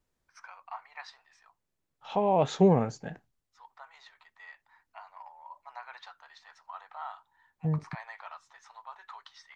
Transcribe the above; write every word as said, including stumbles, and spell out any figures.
使う網らしいんですよ。はあ、そうなんですね。そう、ダメージ受けて、あのーまあ、流れちゃったりしたやつもあれば、もううん。使えないからっつってその場で投棄して